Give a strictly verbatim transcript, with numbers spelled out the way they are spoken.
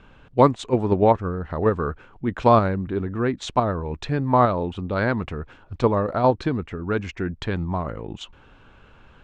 Once over the water, however, we climbed in a great spiral ten miles in diameter until our altimeter registered ten miles.